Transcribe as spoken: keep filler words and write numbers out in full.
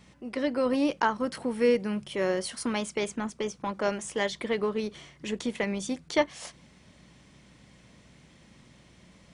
Grégory a retrouvé donc euh, sur son MySpace, myspace point com slash Grégory, je kiffe la musique.